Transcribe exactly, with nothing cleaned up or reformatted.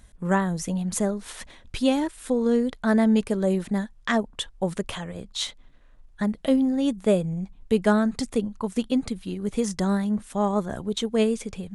Rousing himself, Pierre followed Anna Mikhaïlovna out of the carriage, and only then began to think of the interview with his dying father which awaited him.